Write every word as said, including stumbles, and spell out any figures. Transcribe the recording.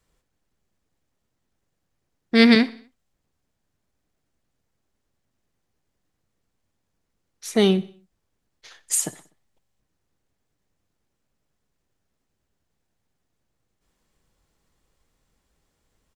Uhum. Sim. S-